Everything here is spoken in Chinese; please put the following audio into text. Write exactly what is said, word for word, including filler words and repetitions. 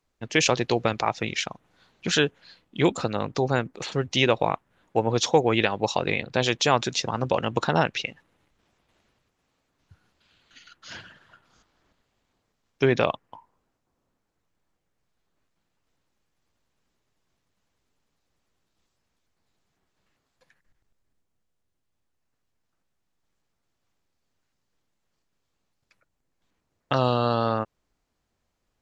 最少得豆瓣八分以上。就是有可能豆瓣分低的话，我们会错过一两部好电影，但是这样最起码能保证不看烂片。对的，呃，